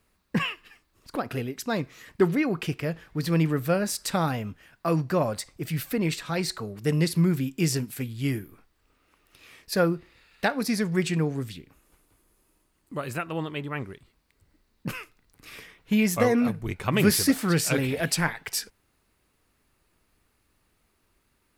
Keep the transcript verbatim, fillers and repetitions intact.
It's quite clearly explained. The real kicker was when he reversed time. Oh God, if you finished high school, then this movie isn't for you. So that was his original review. Right, is that the one that made you angry? He is then oh, we're coming vociferously okay. attacked